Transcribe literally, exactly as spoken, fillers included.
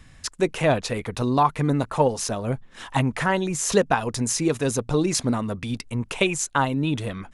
Ask the caretaker to lock him in the coal cellar, and kindly slip out and see if there's a policeman on the beat in case I need him.